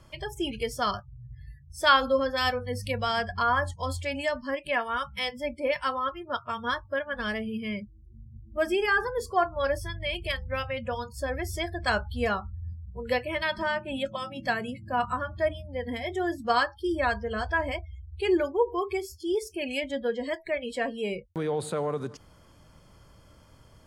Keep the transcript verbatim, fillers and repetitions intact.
तफसील के साथ। साल दो हजार उन्नीस के बाद आज ऑस्ट्रेलिया भर के अवाम एंज़ाक डे अवामी मकामात पर मना रहे हैं। वजीर आजम स्कॉट मॉरिसन ने कैनबरा में डॉन सर्विस से खिताब किया। उनका कहना था कि ये कौमी तारीख का अहम तरीन दिन है जो इस बात की याद दिलाता है कि लोगों को किस चीज के लिए जद्दोजहद करनी चाहिए।